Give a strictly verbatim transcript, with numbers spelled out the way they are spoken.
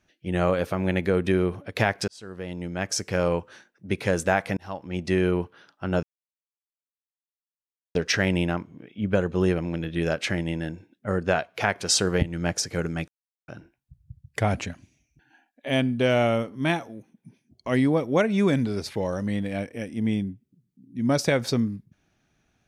You know, if I'm going to go do a cactus survey in New Mexico, because that can help me do another training, I'm, you better believe I'm going to do that training and or that cactus survey in New Mexico to make that happen. Gotcha. And uh, Matt, are you what? What are you into this for? I mean, I, I mean, you must have some